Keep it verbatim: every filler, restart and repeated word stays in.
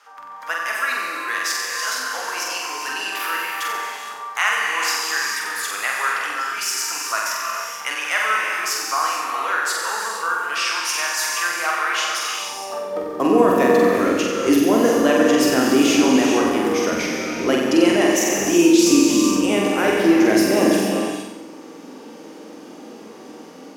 But every new risk doesn't always equal the need for a new tool. Adding more security tools to a network increases complexity, and the ever-increasing volume of alerts overburden a short-staffed security operations team. A more effective approach is one that leverages foundational network infrastructure, like D N S, D H C P, and I P address management.